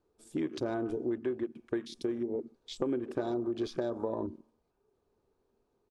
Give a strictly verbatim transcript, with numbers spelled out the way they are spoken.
a few times that we do get to preach to you, but so many times we just have um,